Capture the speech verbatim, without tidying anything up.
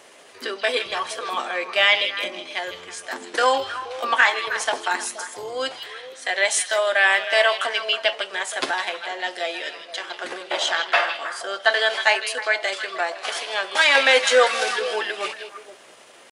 So, mahilig ako sa mga organic and healthy stuff. Though, kumakain na kami sa fast food, sa restaurant, pero kalimitan pag nasa bahay talaga yun. Tsaka pag nag-shopping ako. So, talagang tight, super tight yung budget. Kasi nga, ngayon medyo lumuluwag